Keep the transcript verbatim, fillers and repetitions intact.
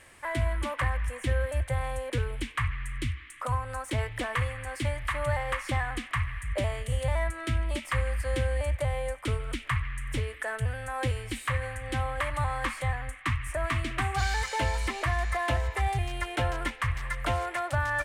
誰もが気づいているこの世界のシチュエーション永遠に続いてゆく時間の一瞬のエモーションそう今私が立っているこの場